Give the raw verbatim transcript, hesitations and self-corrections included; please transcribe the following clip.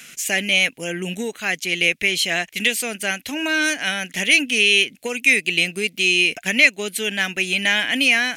산에 룽구 카제레 페샤 딘더선잔 통마 다른기 고르규기 랭귀디 간에 고조 남바이나 아니야